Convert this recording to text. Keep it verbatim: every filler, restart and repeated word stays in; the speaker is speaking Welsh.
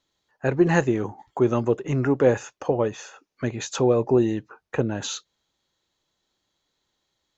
Erbyn heddiw, gwyddom fod unrhyw beth poeth, megis tywel gwlyb, cynnes.